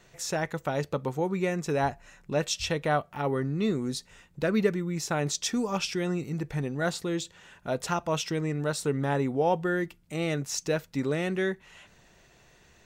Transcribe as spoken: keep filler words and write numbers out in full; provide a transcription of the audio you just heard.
sacrifice. But before we get into that, let's check out our news. W W E signs two Australian independent wrestlers, uh, top Australian wrestler Maddie Wahlberg and Steph De Lander.